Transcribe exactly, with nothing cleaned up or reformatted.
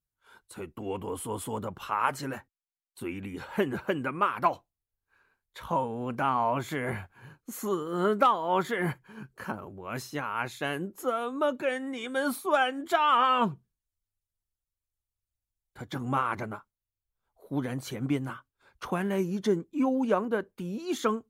才哆哆嗦嗦地爬起来，嘴里恨恨地骂道：“臭道士，死道士，看我下山怎么跟你们算账！”他正骂着呢，忽然前边呐、啊、传来一阵悠扬的笛声，